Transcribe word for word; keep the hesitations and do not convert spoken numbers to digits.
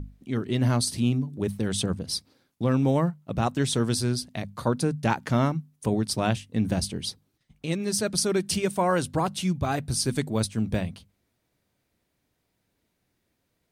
your in-house team with their service. Learn more about their services at carta.com forward slash investors. And this episode of T F R is brought to you by Pacific Western Bank.